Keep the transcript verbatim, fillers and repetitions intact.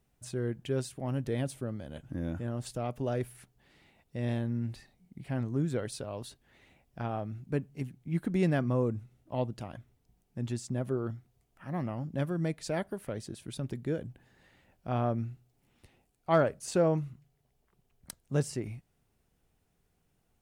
or just want to dance for a minute. Yeah. You know, stop life and you kind of lose ourselves. Um, but if you could be in that mode all the time and just never, I don't know, never make sacrifices for something good. Um, all right. So let's see.